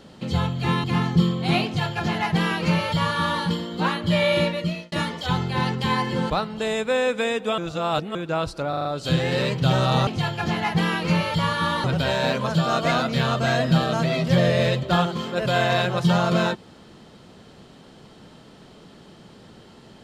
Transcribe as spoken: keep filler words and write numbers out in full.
Quando vedo usare da strasetta, mi fermo a stare mia bella amicetta, mi fermo a stare